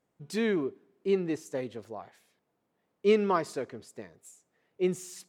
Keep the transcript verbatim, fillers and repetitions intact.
do in this stage of life, in my circumstance, in spite